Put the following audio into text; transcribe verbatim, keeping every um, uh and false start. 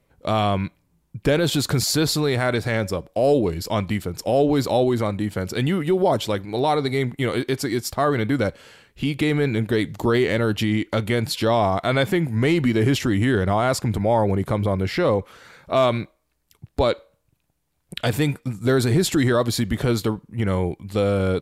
Um, Dennis just consistently had his hands up, always on defense, always, always on defense. And you, you'll watch like a lot of the game, you know, it, it's, it's tiring to do that. He came in in great, great energy against Ja. And I think maybe the history here, and I'll ask him tomorrow when he comes on the show. Um, but I think there's a history here, obviously, because the, you know, the,